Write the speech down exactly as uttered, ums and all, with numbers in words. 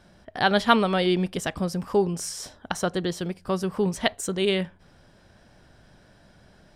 Annars hamnar man ju i mycket så här konsumtions... Alltså att det blir så mycket konsumtionshets. Så det är...